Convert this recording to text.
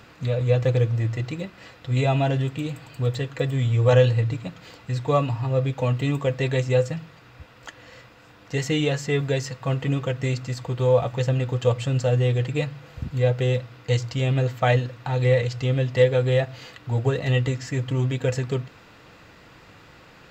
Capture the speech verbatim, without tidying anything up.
या यहाँ तक रख देते, ठीक है। तो ये हमारा जो कि वेबसाइट का जो यूआरएल है, ठीक है। इसको हम हम अभी कंटिन्यू करते हैं गाइस यहाँ से। जैसे ही यहाँ से गाइस कंटिन्यू करते हैं इस चीज़ को, तो आपके सामने कुछ ऑप्शंस आ जाएगा, ठीक है। यहाँ पे H T M L file आ गया, H T M L tag आ गया, गूगल एनालिटिक्स के थ्रू भी कर सकते हो,